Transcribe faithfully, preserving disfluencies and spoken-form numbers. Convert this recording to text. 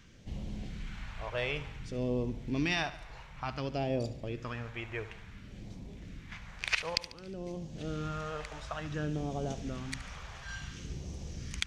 Okay, so mamaya hataw tayo, pakita ko yung video. So ano, uh, kamusta kayo dyan mga ka-lockdown?